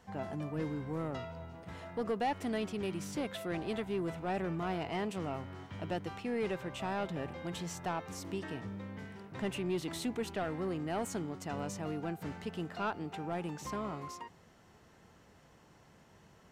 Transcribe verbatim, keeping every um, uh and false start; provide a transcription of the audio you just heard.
and the way we were. We'll go back to nineteen eighty-six for an interview with writer Maya Angelou about the period of her childhood when she stopped speaking. Country music superstar Willie Nelson will tell us how he went from picking cotton to writing songs.